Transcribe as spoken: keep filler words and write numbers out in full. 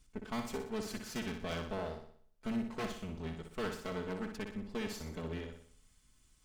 The concert was succeeded by a ball, unquestionably the first that had ever taken place in Galicia.